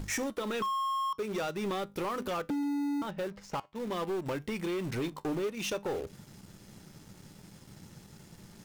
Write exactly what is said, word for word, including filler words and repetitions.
શું તમે યાદીમાં ત્રણ carton health sathu maavu multigrain drink ઉમેરી શકો?